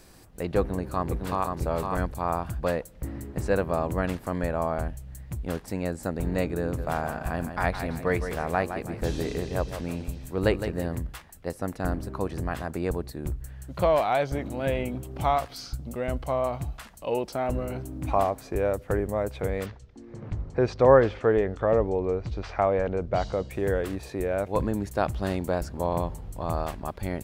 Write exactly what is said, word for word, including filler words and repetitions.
They jokingly call me Pops or Grandpa, but instead of uh, running from it or, you know, seeing it as something negative, I, I actually embrace it. I like it because it, it helps me relate to them that sometimes the coaches might not be able to. We call Isaac Lang Pops, Grandpa, old timer. Pops, yeah, pretty much. I mean, his story is pretty incredible. It's just how he ended back up here at U C F. What made me stop playing basketball, uh, my parents